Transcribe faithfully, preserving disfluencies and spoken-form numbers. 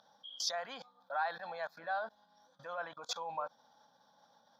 स्याहारी र अहिले चाहिँ म यहाँ फिलहाल देउरालीको छेउमा